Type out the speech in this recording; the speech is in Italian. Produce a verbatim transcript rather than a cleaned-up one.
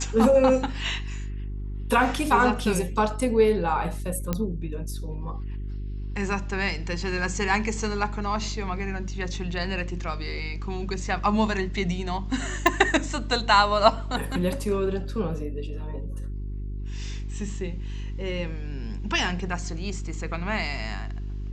Tranchi Funky, se parte quella è festa subito, insomma. Esattamente, cioè della serie, anche se non la conosci o magari non ti piace il genere, ti trovi comunque sia a muovere il piedino sotto il tavolo. Eh, con gli articolo trentuno sì, decisamente. Sì, sì. Ehm, poi anche da solisti, secondo me